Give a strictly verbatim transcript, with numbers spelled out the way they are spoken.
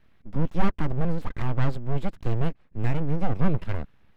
भुतिया पद्मिनी आवाज बुझत के में नरेंद्र रूम खड़ा